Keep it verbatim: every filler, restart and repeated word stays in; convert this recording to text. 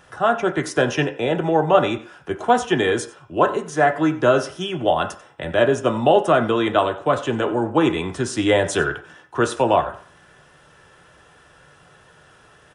contract extension, and more money. The question is, what exactly does he want? And that is the multi-million dollar question that we're waiting to see answered. Chris Villar.